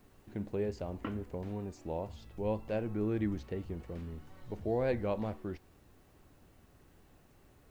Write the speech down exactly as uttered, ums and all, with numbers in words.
You can play a sound from your phone when it's lost. Well, that ability was taken from me. Before I had got my first